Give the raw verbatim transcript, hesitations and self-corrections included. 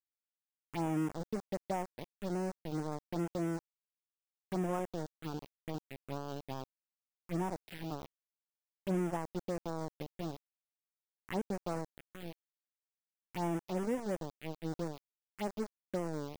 Um, if you start promoting or something, the more they can explain that you're not a child, and that you deserve the same. I deserve the same. And I live with it every day. Every story